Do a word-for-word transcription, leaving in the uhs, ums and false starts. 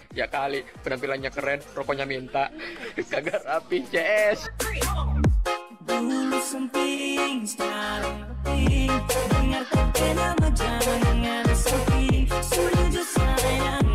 Ya kali penampilannya keren, rokoknya minta. Kagak rapi C S. Dulu something, sekarang penting. Dengarkan nama jangan